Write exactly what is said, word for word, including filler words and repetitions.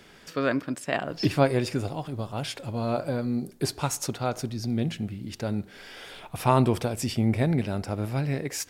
vor seinem Konzert. Ich war ehrlich gesagt auch überrascht, aber ähm, es passt total zu diesem Menschen, wie ich dann erfahren durfte, als ich ihn kennengelernt habe, weil er ex-